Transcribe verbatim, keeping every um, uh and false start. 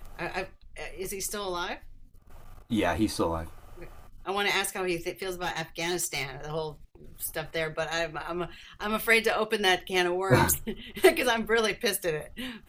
I, I, is he still alive? Yeah, he's still alive. I want to ask how he th- feels about Afghanistan, the whole stuff there, but I'm I'm I'm afraid to open that can of worms because I'm really pissed at it.